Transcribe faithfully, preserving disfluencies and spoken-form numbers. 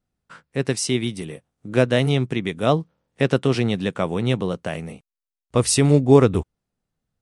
Это все видели, к гаданиям прибегал, это тоже ни для кого не было тайной. По всему городу